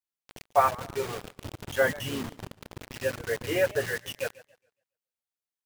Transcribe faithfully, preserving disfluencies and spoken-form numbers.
Passo pelo Jardim Juliano Perneta, Jardim